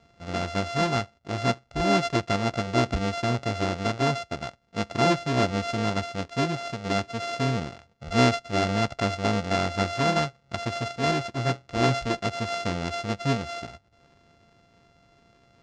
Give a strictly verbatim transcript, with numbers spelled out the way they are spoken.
Разожжена уже после того, как был принесен козел для Господа, и кровь его внесена во святилище для очищения. Действия над козлом для разожжена осуществлялись уже после очищения святилища.